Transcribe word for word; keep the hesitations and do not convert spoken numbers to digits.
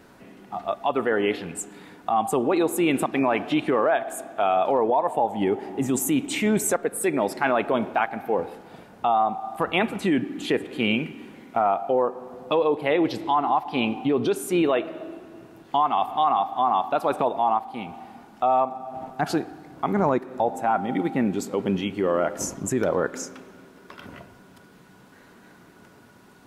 uh, other variations. Um, so what you'll see in something like G Q R X uh, or a waterfall view is you'll see two separate signals kind of like going back and forth. Um, for amplitude shift keying uh, or O O K, which is on-off keying, you'll just see like on-off, on-off, on-off. That's why it's called on-off keying. Um, actually, I'm going to like Alt-Tab. Maybe we can just open G Q R X and see if that works.